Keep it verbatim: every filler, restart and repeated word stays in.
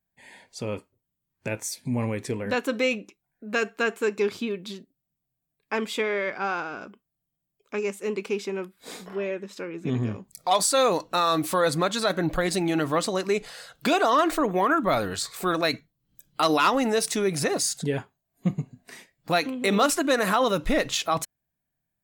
So that's one way to learn. That's a big, that that's like a huge, I'm sure, uh, I guess, indication of where the story is going to mm-hmm. go. Also, um, for as much as I've been praising Universal lately, good on for Warner Brothers for, like, allowing this to exist. Yeah. Like, mm-hmm. it must have been a hell of a pitch. I'll